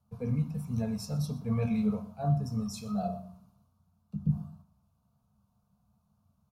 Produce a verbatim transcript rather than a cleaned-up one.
le permite finalizar su primer libro antes mencionado.